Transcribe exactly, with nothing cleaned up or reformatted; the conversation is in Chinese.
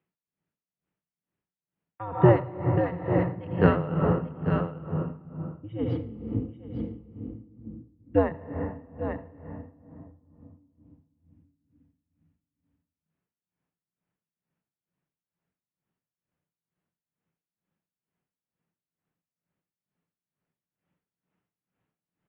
对对对，那个那个确实确实，对对